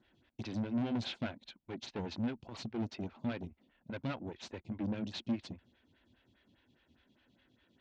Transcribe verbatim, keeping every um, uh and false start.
It is an enormous fact which there is no possibility of hiding, and about which there can be no disputing.